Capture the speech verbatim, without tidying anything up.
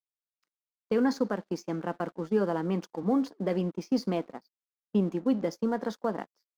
Té una superfície amb repercussió d'elements comuns de vint-i-sis metres, vint-i-vuit decímetres quadrats.